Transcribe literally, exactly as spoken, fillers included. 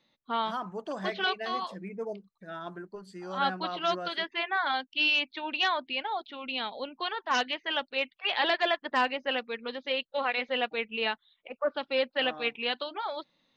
हाँ, हाँ वो तो है, कुछ कहीं लोग ना कहीं तो छवि तो बन, हाँ बिल्कुल श्योर हाँ, है हम कुछ आपकी लोग बात तो से। जैसे ना कि चूड़ियां होती है ना, वो चूड़ियां उनको ना धागे से लपेट के, अलग अलग धागे से लपेट लो, जैसे एक को हरे से लपेट लिया, एक को सफेद से लपेट हाँ लिया, तो ना